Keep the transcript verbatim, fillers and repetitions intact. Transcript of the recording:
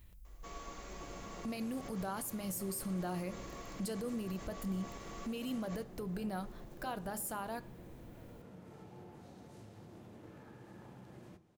ਮੈਨੂੰ ਉਦਾਸ ਮਹਿਸੂਸ ਹੁੰਦਾ ਹੈ ਜਦੋਂ ਮੇਰੀ ਪਤਨੀ ਮੇਰੀ ਮਦਦ ਤੋਂ ਬਿਨਾਂ ਘਰ ਦਾ ਸਾਰਾ